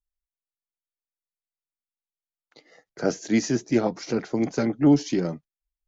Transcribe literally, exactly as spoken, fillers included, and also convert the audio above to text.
Castries ist die Hauptstadt von Saint Lucia.